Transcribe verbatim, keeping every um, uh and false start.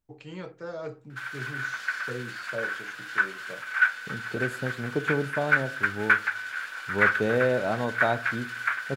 pouquinho até dois mil e seis, dois mil e sete, acho que foi, tá? Interessante, nunca tinha ouvido falar nessa. Eu vou, vou até anotar aqui.